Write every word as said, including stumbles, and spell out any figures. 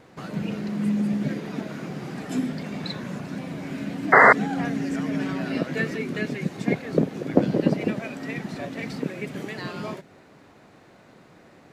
Does he, does he check his, does he know how to text? I texted him to hit the minute. No.